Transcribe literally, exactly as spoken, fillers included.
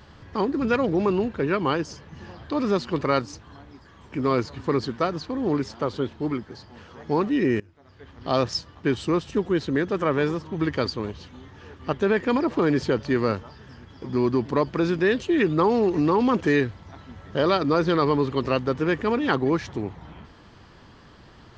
Não, de maneira alguma, nunca, jamais. Todas as contratas que, nós, que foram citadas foram licitações públicas, onde as pessoas tinham conhecimento através das publicações. A T V Câmara foi uma iniciativa do, do próprio presidente e não, não manter. Ela, nós renovamos o contrato da T V Câmara em agosto.